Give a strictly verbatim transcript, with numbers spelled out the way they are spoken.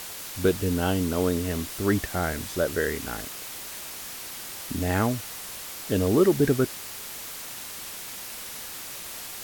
but denying knowing him three times that very night. Now, in a little bit of a